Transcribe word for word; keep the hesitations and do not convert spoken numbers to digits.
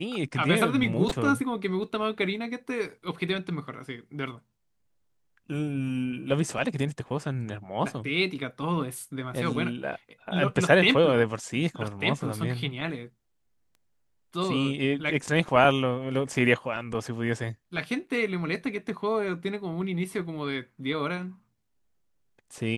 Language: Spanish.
Sí, es que A tiene pesar de mi gusto, mucho. así como que me gusta más Ocarina que este, objetivamente es mejor, así, de verdad. L- Los visuales que tiene este juego son La hermosos. estética, todo es demasiado bueno. El, a Eh, a lo- los empezar el juego templos, de por sí es como los hermoso templos son también. geniales. Todo. Sí, eh, La, extraño jugarlo, lo seguiría jugando si pudiese. la gente le molesta que este juego tiene como un inicio como de diez horas. Sí.